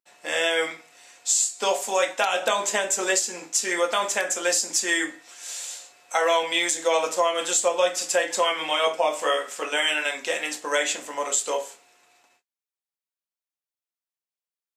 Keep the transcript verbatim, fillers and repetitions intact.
um, stuff like that. I don't tend to listen to. I don't tend to listen to our own music all the time. I just I like to take time in my iPod for for learning and getting inspiration from other stuff.